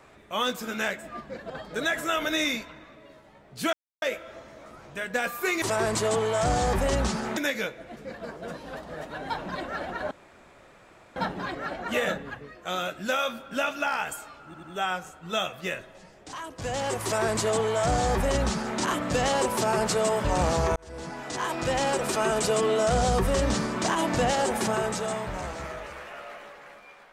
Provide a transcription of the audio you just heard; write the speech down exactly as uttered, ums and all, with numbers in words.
On to the next. The next nominee, Drake. That, that singing Find your loving nigga. Yeah. Uh, love, love lies. Lies, love, yeah. I better find your loving. I better find your heart. I better find your loving. I better find your heart.